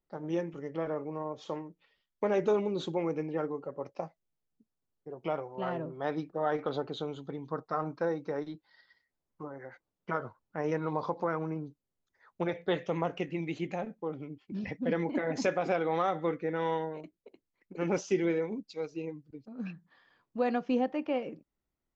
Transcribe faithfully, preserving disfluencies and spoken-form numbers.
también, porque claro, algunos son... Bueno, ahí todo el mundo supongo que tendría algo que aportar, pero claro, hay Claro, médicos, hay cosas que son súper importantes y que ahí, pues, claro, ahí a lo mejor pues un, in- un experto en marketing digital, pues esperemos que sepa hacer algo más porque no, no nos sirve de mucho así en principio. bueno, fíjate que